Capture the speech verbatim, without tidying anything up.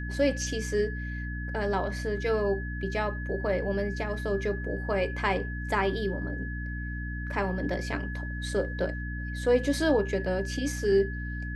所以其实呃老师就比较不会，我们的教授就不会太在意我们开我们的相同，所以对，所以就是我觉得其实